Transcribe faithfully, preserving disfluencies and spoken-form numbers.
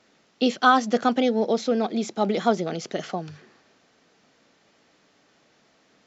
If asked, the company will also not list public housing on its platform.